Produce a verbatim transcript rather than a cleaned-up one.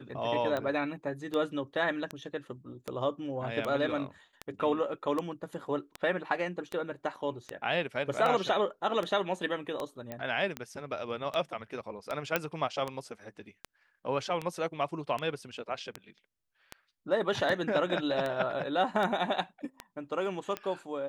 انت كده اه كده ب- بعيد عن ان انت هتزيد وزن وبتاع، يعمل لك مشاكل في ال- في الهضم، وهتبقى هيعمل دايما له. القولون القولون منتفخ وال- فاهم الحاجه، انت مش تبقى مرتاح خالص يعني. عارف عارف بس انا اغلب عشان الشعب اغلب الشعب المصري بيعمل كده اصلا يعني. انا عارف، بس انا بقى انا وقفت اعمل كده خلاص. انا مش عايز اكون مع الشعب المصري في الحته دي. هو الشعب المصري اكل مع فول وطعميه بس مش هتعشى بالليل. لا يا باشا عيب، انت راجل آه، لا انت راجل مثقف